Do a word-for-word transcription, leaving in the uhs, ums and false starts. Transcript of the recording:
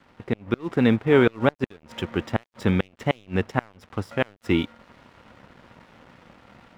Can built an imperial residence to protect and maintain the town's prosperity.